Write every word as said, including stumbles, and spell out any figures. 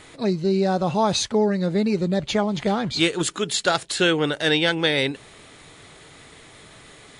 The uh, the highest scoring of any of the N A B Challenge games. Yeah, it was good stuff too, and, and a young man